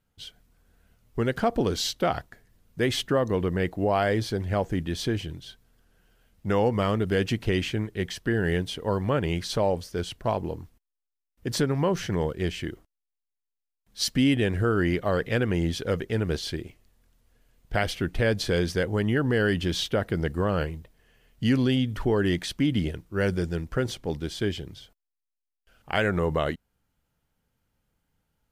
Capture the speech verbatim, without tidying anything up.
When a couple is stuck, they struggle to make wise and healthy decisions. No amount of education, experience, or money solves this problem. It's an emotional issue. Speed and hurry are enemies of intimacy. Pastor Ted says that when your marriage is stuck in the grind, you lead toward expedient rather than principled decisions. I don't know about you.